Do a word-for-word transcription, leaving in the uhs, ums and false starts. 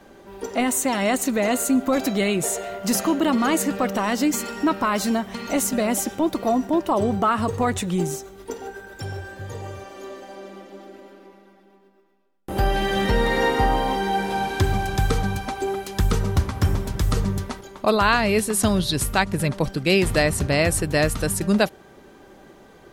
Essa é a S B S em português. Descubra mais reportagens na página sbs.com.au barra português. Olá, esses são os destaques em português da S B S desta segunda-feira.